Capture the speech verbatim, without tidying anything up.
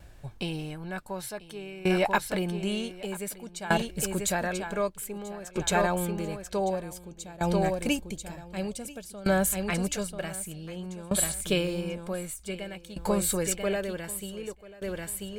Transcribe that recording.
Eh, una cosa que una cosa aprendí que es escuchar, es escuchar, escuchar al próximo, escuchar, escuchar a un director, escuchar a una crítica. Hay muchas personas, hay, hay muchos brasileños, brasileños que pues llegan aquí con su escuela de Brasil, de Brasil